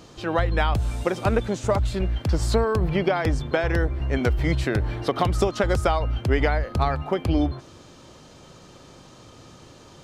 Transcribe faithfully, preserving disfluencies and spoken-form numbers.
right now, but it's under construction to serve you guys better in the future. So come still check us out. We got our quick lube